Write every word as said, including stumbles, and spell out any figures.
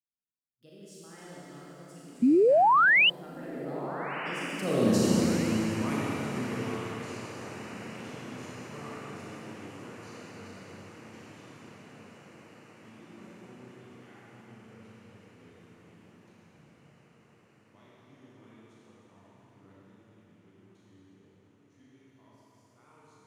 Getting the smile and confidence you is total mystery.